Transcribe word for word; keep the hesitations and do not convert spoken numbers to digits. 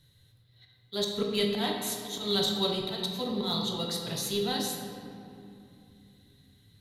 Les propietats són les qualitats formals o expressives